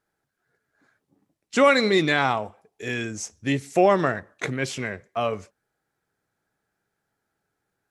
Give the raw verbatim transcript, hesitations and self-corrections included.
Joining me now is the former commissioner of